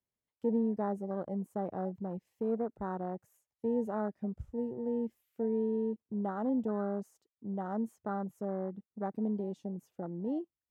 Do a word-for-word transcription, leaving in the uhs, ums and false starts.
giving you guys a little insight of my favorite products. These are completely free, non-endorsed, non-sponsored recommendations from me.